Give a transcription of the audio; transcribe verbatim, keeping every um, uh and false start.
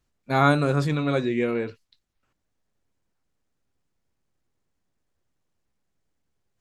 Ah, no, esa sí no me la llegué a ver.